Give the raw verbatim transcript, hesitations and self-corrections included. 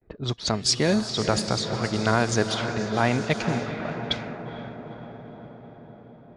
substanziell, sodass das Original selbst für den Laien erkennbar bleibt.